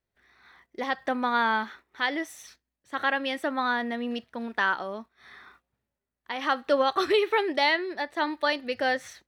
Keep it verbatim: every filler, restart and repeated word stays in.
Lahat ng mga halos sa karamihan sa mga nami-meet kong tao, I have to walk away from them at some point because